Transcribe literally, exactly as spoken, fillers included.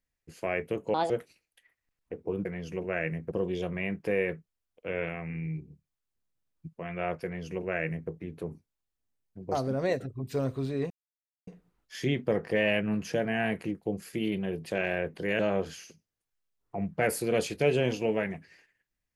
fai le tue cose, e poi in Slovenia, che improvvisamente ehm, puoi andartene in Slovenia, capito? Ah, veramente? Funziona così? Sì, perché non c'è neanche il confine, cioè Trieste ha un pezzo della città già in Slovenia,